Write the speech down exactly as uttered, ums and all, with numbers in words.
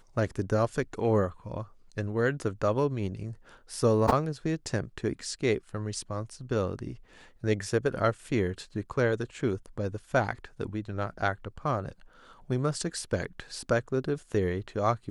like the Delphic oracle, in words of double meaning, so long as we attempt to escape from responsibility and exhibit our fear to declare the truth by the fact that we do not act upon it, we must expect speculative theory to occupy